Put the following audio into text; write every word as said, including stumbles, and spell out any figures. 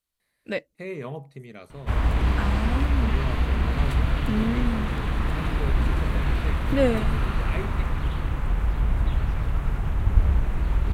네. 해외 영업팀이라서 저희와 공동하고 음. 인테그레이션을 하는 걸 시켰었는데 네. 이제 아이템